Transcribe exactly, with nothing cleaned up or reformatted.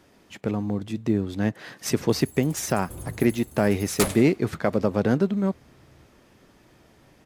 Pelo amor de Deus, né? Se fosse pensar, acreditar e receber, eu ficava da varanda do meu